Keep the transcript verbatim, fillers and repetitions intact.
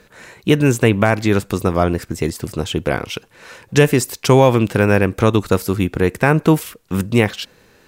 Jeden z najbardziej rozpoznawalnych specjalistów w naszej branży. Jeff jest czołowym trenerem produktowców i projektantów. W dniach